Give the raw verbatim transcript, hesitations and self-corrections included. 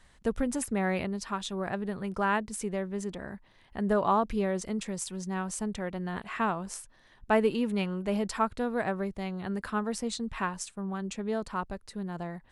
Though Princess Mary and Natasha were evidently glad to see their visitor, and though all Pierre's interest was now centered in that house, by the evening they had talked over everything, and the conversation passed from one trivial topic to another,